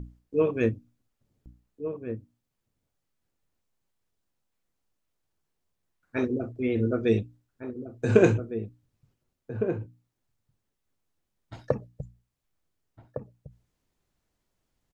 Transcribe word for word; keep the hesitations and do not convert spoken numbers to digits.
Vou ver, vou ver. Ai, nada a ver, nada a ver. Ai, nada nada a ver.